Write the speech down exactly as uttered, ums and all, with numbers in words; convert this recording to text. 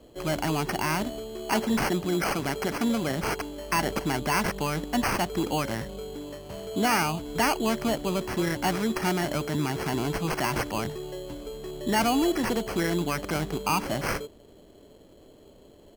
I want to add, I can simply select it from the list, add it to my dashboard, and set the order. Now, that worklet will appear every time I open my Financials dashboard. Not only does it appear in Workday at the office,